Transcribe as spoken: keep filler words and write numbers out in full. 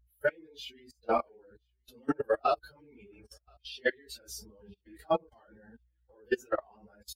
Free Ministries dot org to learn of our upcoming meetings, share your testimony, become a partner, or visit our online store.